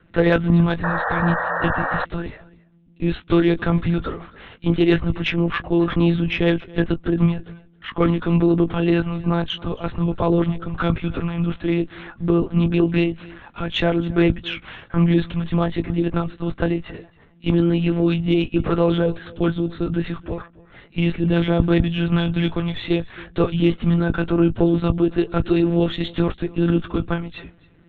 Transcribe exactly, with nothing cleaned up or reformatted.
то ряд занимательных страниц этой истории. История компьютеров. Интересно, почему в школах не изучают этот предмет? Школьникам было бы полезно знать, что основоположником компьютерной индустрии был не Билл Гейтс, а Чарльз Бэббидж, английский математик девятнадцатого столетия. Именно его идеи и продолжают использоваться до сих пор. И если даже о Бэббидже знают далеко не все, то есть имена, которые полузабыты, а то и вовсе стерты из людской памяти.